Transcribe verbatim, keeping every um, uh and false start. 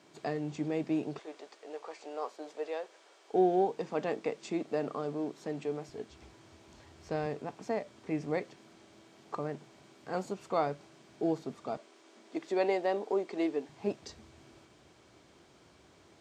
and you may be included in the question and answers video, or if I don't get to you, then I will send you a message. So that's it. Please rate, comment and subscribe, or subscribe. You could do any of them, or you could even hate.